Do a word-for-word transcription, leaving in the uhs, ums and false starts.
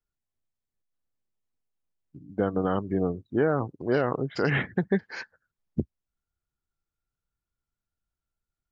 Than an ambulance. Yeah, yeah. Okay.